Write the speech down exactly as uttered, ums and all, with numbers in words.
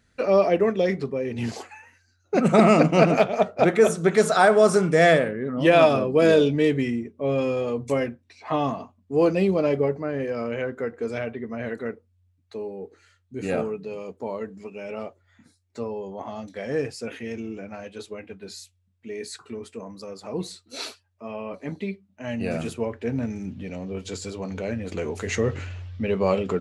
uh, I don't like Dubai anymore. because because I wasn't there, you know. Yeah, well, yeah. maybe. Uh, but huh. Well, nahi, when I got my uh, haircut, because I had to get my haircut so before yeah. the pod, vagera. So wahan gaye, Sarkhel, and I just went to this place close to Hamza's house, uh, empty, and yeah. we just walked in, and you know there was just this one guy, and he's like, "Okay, sure, mere baal good